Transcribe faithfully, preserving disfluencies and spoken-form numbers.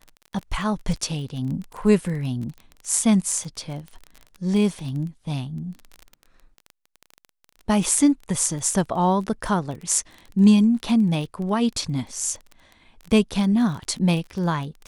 a palpitating, quivering, sensitive, living thing. By synthesis of all the colors, men can make whiteness. They cannot make light.